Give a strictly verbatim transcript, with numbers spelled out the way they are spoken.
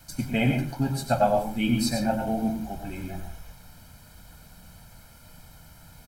die Band kurz darauf wegen seiner Drogenprobleme.